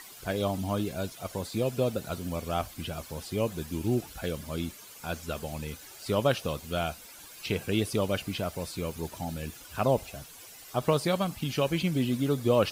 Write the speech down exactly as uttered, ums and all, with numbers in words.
پیام‌هایی از افراسیاب داد، بعد از اون ور رفت پیش افراسیاب به دروغ پیام‌هایی از زبان سیاوش داد و چهره سیاوش پیش افراسیاب رو کامل خراب کرد. افراسیاب هم پیشاپیش این ویژگی رو داشت